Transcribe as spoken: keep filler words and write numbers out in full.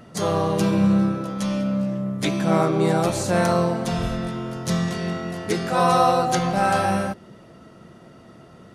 Become yourself, because the past